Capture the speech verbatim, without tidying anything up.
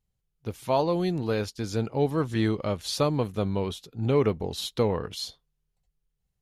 The following list is an overview of some of the most notable stores.